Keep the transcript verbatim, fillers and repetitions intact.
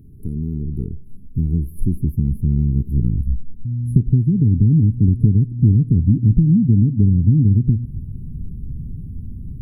Ce projet d'album entre le Québec et l'Acadie a permis de mettre de l'avant le répertoire